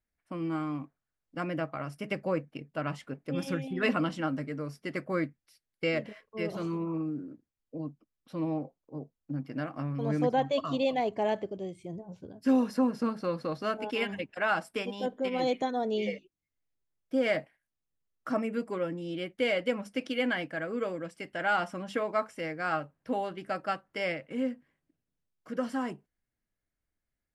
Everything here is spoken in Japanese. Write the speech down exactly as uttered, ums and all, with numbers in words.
そんなんダメだから捨ててこいって言ったらしくって、まあ、それひどいえ話なんだけど、捨ててこいって言っひて、で、そどい。の、お、その、お、なんていうんだろう、あその、のお嫁さ育てきんは、れないからってことですよね、おそらく。そうそうそうそうそう、育てきれなああ、いから捨てせっに行っかく生まてってれたの言って、に。で、紙袋に入れて、でも捨てきれないからうろうろしてたら、その小学生が通りかかって、え、ください。